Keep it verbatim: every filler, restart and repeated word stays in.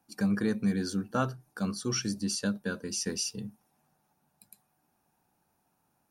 и конкретный результат к концу шестьдесят пятой сессии.